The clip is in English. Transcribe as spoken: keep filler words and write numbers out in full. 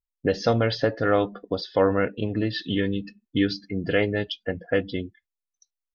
The Somerset rope was former English unit used in drainage and hedging.